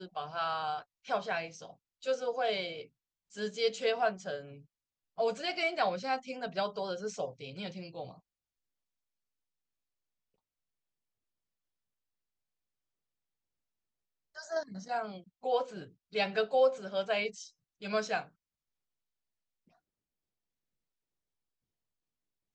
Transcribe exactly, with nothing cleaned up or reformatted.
是把它跳下一首，就是会直接切换成。哦，我直接跟你讲，我现在听的比较多的是手碟，你有听过吗？就是很像锅子，两个锅子合在一起，有没有像？